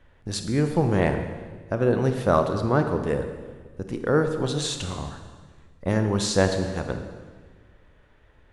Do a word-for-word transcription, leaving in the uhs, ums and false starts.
This beautiful man evidently felt, as Michael did, that the earth was a star and was set in heaven.